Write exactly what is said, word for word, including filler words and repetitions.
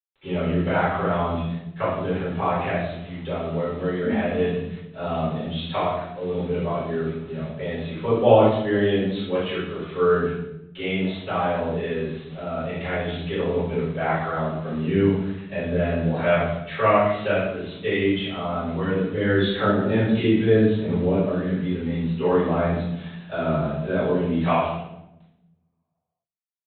you know, your background, a couple different podcasts that you've done, where, where you're headed, um, and just talk a little bit about your, you know, fantasy football experience, what your preferred game style is, uh, and kind of just get a little bit of background from you. And then we'll have Truck set the stage on where the Bears' current landscape is and what are going to be the main storylines uh, that we're going to be talking